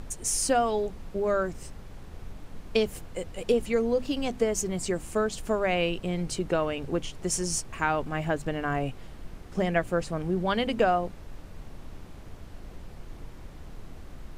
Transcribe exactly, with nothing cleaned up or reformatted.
so worth, if if you're looking at this and it's your first foray into going, which this is how my husband and I planned our first one. We wanted to go